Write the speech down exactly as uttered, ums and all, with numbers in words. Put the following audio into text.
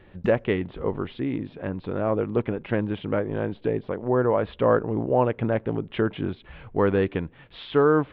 decades overseas, and so now they're looking at transition back to the United States, like, where do I start? And we want to connect them with churches where they can serve